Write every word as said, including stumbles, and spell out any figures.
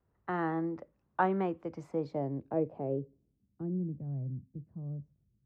And I made the decision, okay, I'm going to go in because